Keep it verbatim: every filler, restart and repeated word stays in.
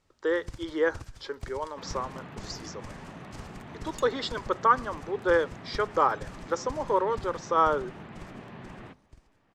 те і є чемпіоном саме у сезоні. І тут логічним питанням буде, що далі. Для самого Роджерса